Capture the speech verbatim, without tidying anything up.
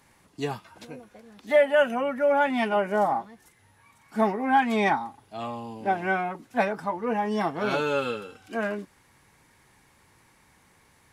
呀，这这头周三年到时候，口周三年啊。哦。但是这个口周三年，呃，嗯。